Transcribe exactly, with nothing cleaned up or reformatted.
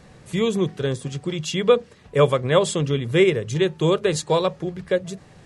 Fios no Trânsito de Curitiba é o Wagnelson de Oliveira, diretor da Escola Pública de